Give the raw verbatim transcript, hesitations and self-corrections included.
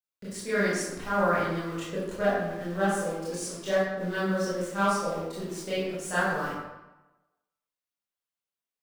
experienced the power in him which could threaten and wrestle to subject the members of his household to the state of satellite.